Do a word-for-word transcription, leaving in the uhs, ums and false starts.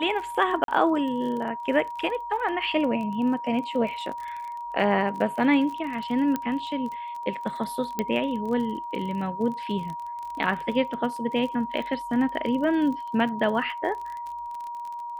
نفسها بقى وكده كانت نوعا ما حلوه، يعني هي ما كانتش وحشه. آه بس انا يمكن عشان ما كانش ال- التخصص بتاعي هو ال- اللي موجود فيها. يعني افتكر التخصص بتاعي كان في اخر سنه تقريبا في ماده واحده